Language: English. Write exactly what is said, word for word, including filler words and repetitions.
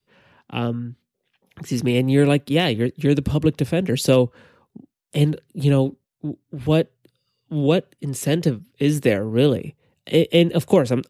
Um, excuse me. And you're like, yeah, you're you're the public defender. So, and you know what what incentive is there really? And, and of course, I'm